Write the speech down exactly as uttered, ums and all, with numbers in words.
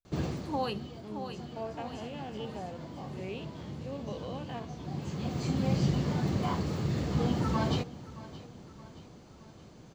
Thôi, thôi, thôi tao thấy là đi về hợp lý. Chứ bữa tao